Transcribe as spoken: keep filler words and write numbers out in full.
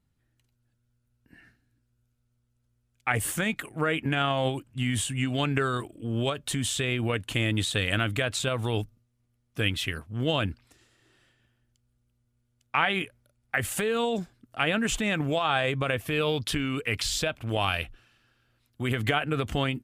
I think right now you you wonder what to say, what can you say? And I've got several things here. One, I I fail, I understand why, but I fail to accept why we have gotten to the point